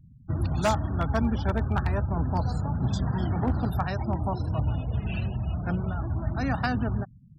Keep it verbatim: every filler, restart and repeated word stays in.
لا ده كان بيشاركنا حياتنا الخاصة، مش بيدخل في حياتنا الخاصة، كان أي حاجة